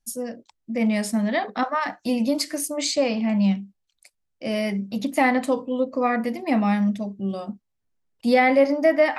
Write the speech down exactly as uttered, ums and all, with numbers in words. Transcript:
deniyor sanırım. Ama ilginç kısmı şey hani e, iki tane topluluk var dedim ya maymun topluluğu. Diğerlerinde de